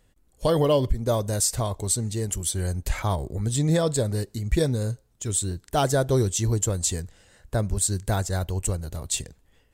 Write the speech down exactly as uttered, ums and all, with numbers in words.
欢迎回到我的频道 Let's Talk， 我是你们今天主持人 Tao。 我们今天要讲的影片呢，就是大家都有机会赚钱，但不是大家都赚得到钱。